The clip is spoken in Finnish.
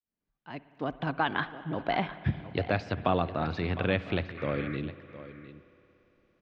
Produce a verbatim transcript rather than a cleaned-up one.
Tuo takana nopea. Ja tässä palataan siihen reflektoinnin